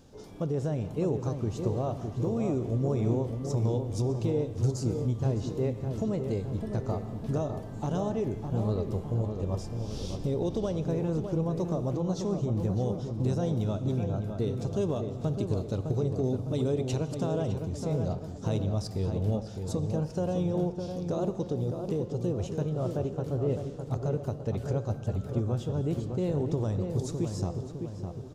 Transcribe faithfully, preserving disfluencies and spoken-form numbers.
デザイン、絵を描く人がどういう思いをその造形物に対して込めていったかが現れるものだと思ってます。えー、オートバイに限らず車とか、まあ、どんな商品でもデザインには意味があって、例えばパンティックだったらここにこう、まあ、いわゆるキャラクターラインという線が入りますけれども、そのキャラクターラインをがあることによって、例えば光の当たり方で明るかったり暗かったりっていう場所ができて、オートバイの美しさ